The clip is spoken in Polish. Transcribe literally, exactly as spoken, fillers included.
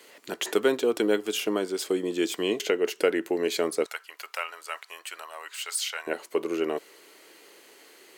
Znaczy to będzie o tym, jak wytrzymać ze swoimi dziećmi, z czego cztery i pół miesiąca w takim totalnym zamknięciu na małych przestrzeniach w podróży. No.